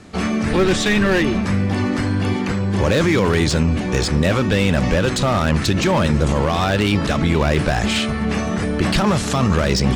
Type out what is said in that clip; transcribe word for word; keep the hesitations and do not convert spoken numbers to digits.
for the scenery. Whatever your reason, there's never been a better time to join the Variety W A Bash. Become a fundraising